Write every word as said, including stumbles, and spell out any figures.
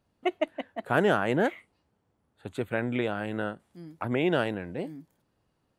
కానీ ఆయన such a friendly, ఆయన మెయిన్ ఆయన అండి